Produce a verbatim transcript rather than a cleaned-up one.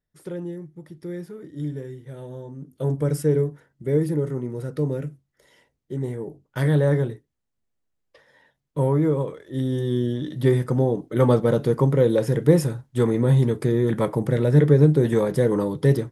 Extrañé un poquito eso y le dije a, un a un parcero, veo y si nos reunimos a tomar. Y me dijo, hágale, hágale. Obvio. Y yo dije como, lo más barato de comprar es la cerveza. Yo me imagino que él va a comprar la cerveza, entonces yo voy a llevar una botella.